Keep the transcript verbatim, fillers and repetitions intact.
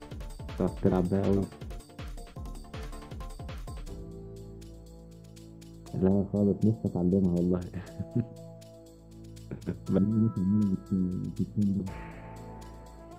Cascabel. لا خالص لسه اتعلمها والله. بقالي سنين بت- بتتكلم.